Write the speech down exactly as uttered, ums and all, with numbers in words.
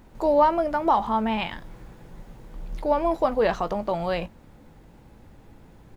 กูว่ามึงต้องบอกพ่อแม่อะกูว่ามึงควรคุยกับเขาตรงๆเว้ย